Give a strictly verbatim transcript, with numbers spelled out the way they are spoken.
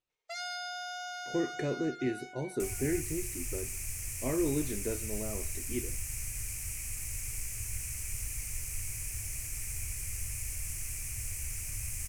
Pork cutlet is also very tasty, but our religion doesn't allow us to eat it.